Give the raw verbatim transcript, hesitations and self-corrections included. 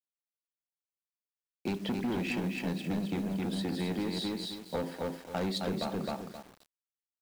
A tribute has been given to Caesarius of Aisterbach.